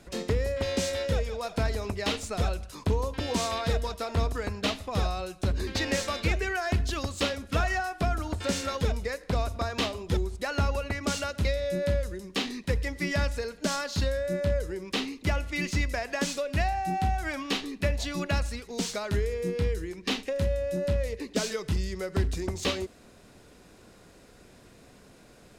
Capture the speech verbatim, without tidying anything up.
Hey, what a young girl salt. Oh boy, but I no Brenda fault. She never give the right juice, so him fly off a roof and now him get caught by mongoose. Girl I hold him and I care him. Take him for yourself, now share him. Girl feel she bad and go near him. Then she woulda see who career him. Hey, girl you give him everything so him